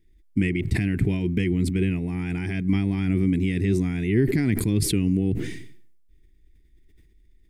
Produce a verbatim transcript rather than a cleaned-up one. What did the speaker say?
maybe ten or twelve big ones, but in a line. I had my line of them and he had his line. You're kind of close to him. Well,